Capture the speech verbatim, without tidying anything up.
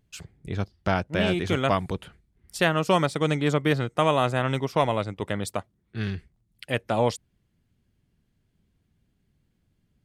isot päättäjät, niin, isot kyllä. pamput. Sehän on Suomessa kuitenkin iso bisnes. Tavallaan sehän on niin kuin suomalaisen tukemista, mm. että ost-